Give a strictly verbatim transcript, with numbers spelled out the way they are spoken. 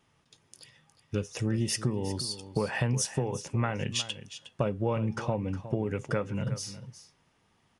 The three schools were henceforth managed by one common Board of Governors.